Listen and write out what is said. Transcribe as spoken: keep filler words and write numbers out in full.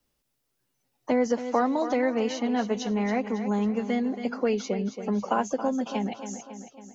There is a formal derivation of a generic Langevin equation from classical mechanics.